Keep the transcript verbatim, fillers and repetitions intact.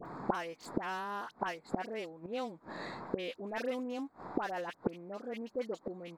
a esta, a esta reunión, eh, una reunión para la que no remite documentación